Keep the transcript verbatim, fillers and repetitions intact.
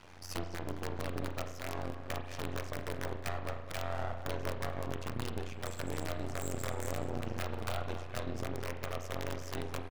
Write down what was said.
sistema de alimentação, a fiscalização foi voltada para preservar realmente vidas. Nós também realizamos ao longo das madrugadas, realizamos a operação Lanceira.